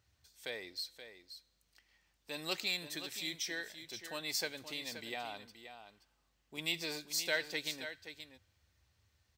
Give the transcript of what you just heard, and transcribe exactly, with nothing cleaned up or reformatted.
phase. phase. Then looking then to looking the future, to, the future, to twenty seventeen, and beyond, and beyond, we need to start, need to taking, start taking